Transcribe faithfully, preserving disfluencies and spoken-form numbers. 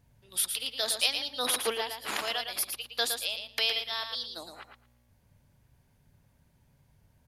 manuscritos en minúsculas que fueron escritos en pergamino.